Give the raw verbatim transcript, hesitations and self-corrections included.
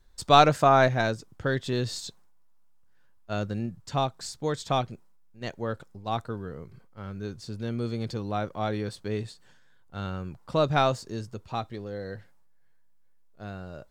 Spotify has purchased uh, the talk sports talk network Locker Room. Um, this is them moving into the live audio space. Um, Clubhouse is the popular uh,